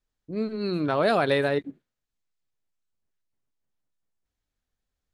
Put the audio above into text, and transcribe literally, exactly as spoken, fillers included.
Mm, la voy a valer ahí.